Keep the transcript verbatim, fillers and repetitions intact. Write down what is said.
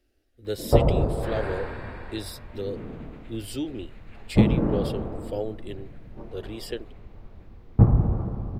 The city flower is the Uzumi cherry blossom found in the recent